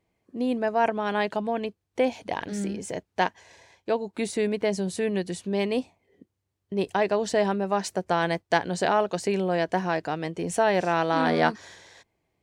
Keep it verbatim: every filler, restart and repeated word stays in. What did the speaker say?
Niin me varmaan aika moni tehdään mm. siis, että joku kysyy, miten sun synnytys meni, niin aika useinhan me vastataan, että no se alkoi silloin ja tähän aikaan mentiin sairaalaan mm. ja